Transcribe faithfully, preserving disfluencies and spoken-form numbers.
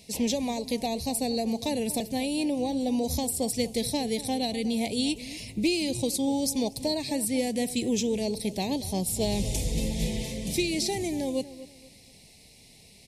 رئيس مجمع القطاع الخاص المقرر اثنين والمخصص لاتخاذ قرار نهائي بخصوص مقترح الزيادة في أجور القطاع الخاص. في شأن